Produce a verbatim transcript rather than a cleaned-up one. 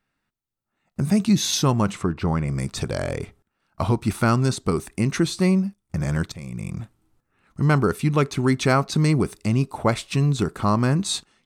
And thank you so much for joining me today. I hope you found this both interesting and entertaining. Remember, if you'd like to reach out to me with any questions or comments,